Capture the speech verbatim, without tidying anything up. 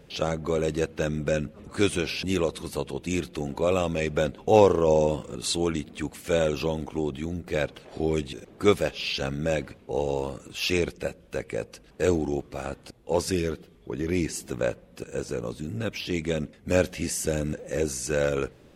Sággal egyetemben közös nyilatkozatot írtunk alá, amelyben arra szólítjuk fel Jean-Claude Junckert, hogy kövessen meg a sértetteket, Európát azért, hogy részt vett ezen az ünnepségen, mert hiszen ezzel